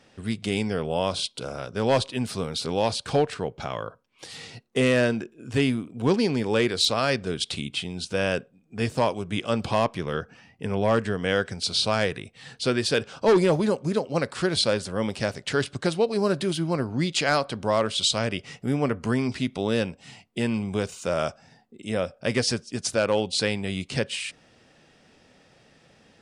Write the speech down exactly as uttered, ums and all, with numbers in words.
regain their lost, uh, their lost influence, their lost cultural power. And they willingly laid aside those teachings that they thought would be unpopular in a larger American society. So they said, oh, you know, we don't, we don't want to criticize the Roman Catholic Church, because what we want to do is we want to reach out to broader society, and we want to bring people in, in with, uh, you know, I guess it's, it's that old saying, you know, you catch